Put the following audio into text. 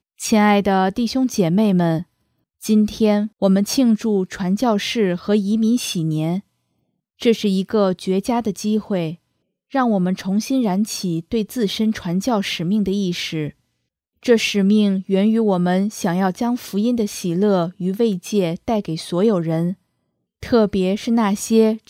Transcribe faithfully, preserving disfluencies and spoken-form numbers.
亲爱的弟兄姐妹们，今天我们庆祝传教士和移民喜年，这是一个绝佳的机会，让我们重新燃起对自身传教使命的意识。这使命源于我们想要将福音的喜乐与慰藉带给所有人，特别是那些